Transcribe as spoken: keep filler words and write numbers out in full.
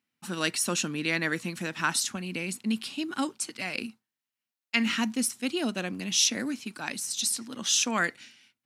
of like social media and everything for the past twenty days. And he came out today and had this video that I'm going to share with you guys. It's just a little short.